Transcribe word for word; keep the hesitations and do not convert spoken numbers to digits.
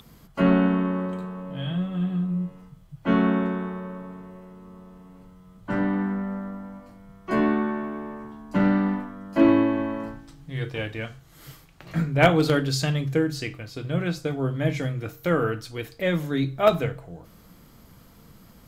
And you get the idea. That was our descending third sequence. So notice that we're measuring the thirds with every other chord.